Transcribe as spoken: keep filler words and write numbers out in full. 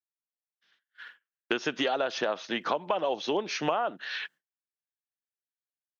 Das sind die Allerschärfsten. Wie kommt man auf so 'n Schmarrn?